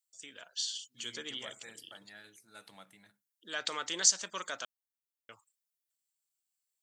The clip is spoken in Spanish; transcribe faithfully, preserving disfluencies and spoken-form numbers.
cocidas. Yo te diría que... ¿En España es la tomatina? La tomatina se hace por catálogo.